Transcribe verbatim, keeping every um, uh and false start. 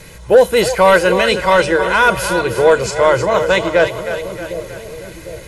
Both these cars and many cars here are absolutely gorgeous cars. I want to thank you guys.